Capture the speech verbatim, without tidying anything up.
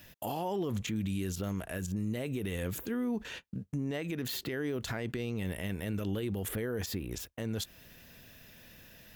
all of Judaism as negative through negative stereotyping and, and, and the label Pharisees. And the